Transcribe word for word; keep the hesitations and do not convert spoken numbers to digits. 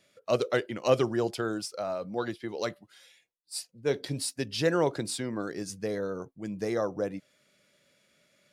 other, you know, other realtors, uh, mortgage people, like the, cons- the general consumer is there when they are ready.